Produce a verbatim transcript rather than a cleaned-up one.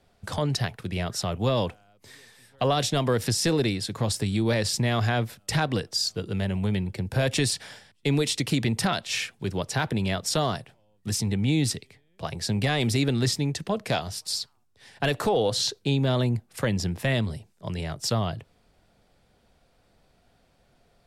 contact with the outside world. A large number of facilities across the U S now have tablets that the men and women can purchase in which to keep in touch with what's happening outside, listening to music, playing some games, even listening to podcasts. And of course, emailing friends and family on the outside.